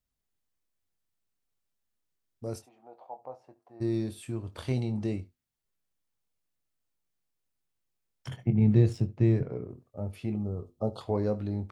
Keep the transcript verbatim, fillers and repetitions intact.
Bah, si je me trompe pas, c'était sur Training Day. Training Day, c'était euh, un film incroyable et une